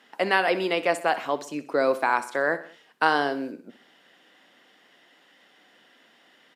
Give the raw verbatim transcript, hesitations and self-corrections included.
And that, I mean, I guess that helps you grow faster. Um,